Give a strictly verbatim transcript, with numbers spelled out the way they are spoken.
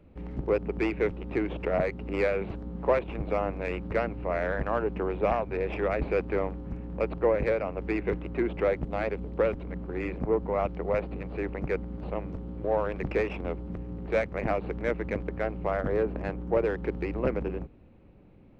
with the B fifty-two strike. He has questions on the gunfire. In order to resolve the issue, I said to him, let's go ahead on the B fifty-two strike tonight if the President agrees, and we'll go out to Westy and see if we can get some more indication of exactly how significant the gunfire is and whether it could be limited.